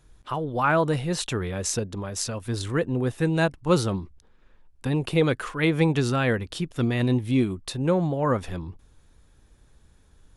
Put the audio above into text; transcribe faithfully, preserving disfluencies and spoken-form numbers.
How wild a history, I said to myself, is written within that bosom. Then came a craving desire to keep the man in view, to know more of him.